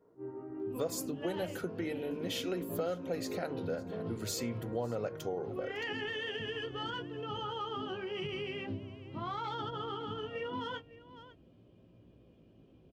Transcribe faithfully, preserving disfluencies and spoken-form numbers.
Thus, the winner could be an initially third-place candidate who received one electoral vote.